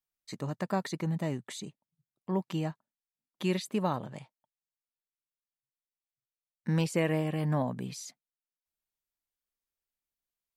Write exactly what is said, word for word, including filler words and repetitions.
kaksituhattakaksikymmentäyksi. Lukija Kirsti Valve. Miserere nobis.